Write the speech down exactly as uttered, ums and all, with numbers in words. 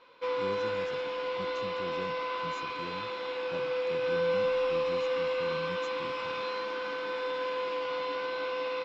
They also have a contingent constituent, but that will not produce before the next decade.